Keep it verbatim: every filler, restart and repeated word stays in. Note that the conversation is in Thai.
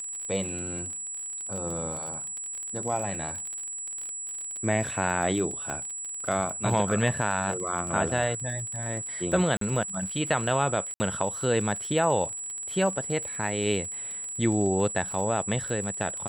เป็นเออเรียกว่าอะไรนะแม่ค้าอยู่ครับก็อ๋อน่าจะเป็นแม่ค้าไปวางอ่าใช่อะไรใช่ใช่จริงแต่เหมือนเหมือนเหมือนพี่จำได้ว่าแบบเหมือนเขาเคยมาเที่ยวเที่ยวประเทศไทยอยู่แต่เขาแบบไม่เคยมาจัดค